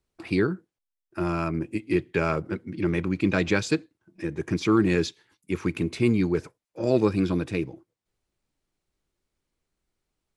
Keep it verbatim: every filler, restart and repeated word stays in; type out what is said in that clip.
here. Um, it, it uh, you know, maybe we can digest it. The concern is if we continue with all the things on the table,